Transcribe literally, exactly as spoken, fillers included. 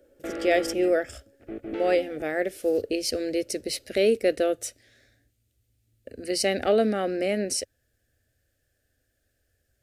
Dat het juist heel erg mooi en waardevol is om dit te bespreken. Dat we zijn allemaal mens.